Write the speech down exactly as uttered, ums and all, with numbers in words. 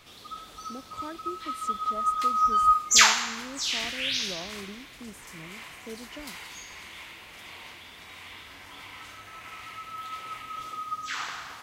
McCarthy had suggested his then-new father-in-law Lee Eastman for the job.